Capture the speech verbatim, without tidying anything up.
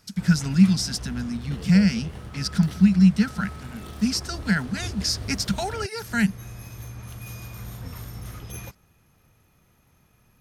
because the legal system in the U K is completely different. They still wear wigs. It's totally different.